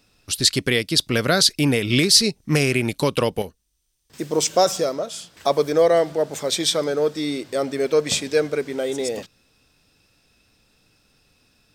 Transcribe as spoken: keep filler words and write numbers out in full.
της κυπριακής πλευράς είναι λύση με ειρηνικό τρόπο. Η προσπάθεια μας από την ώρα που αποφασίσαμε ότι η αντιμετώπιση δεν πρέπει να είναι